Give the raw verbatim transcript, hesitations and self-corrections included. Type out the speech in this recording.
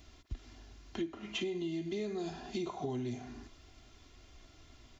Приключения Бена и Холли.